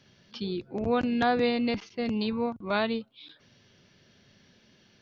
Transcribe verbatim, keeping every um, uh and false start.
t Uwo na bene se ni bo bari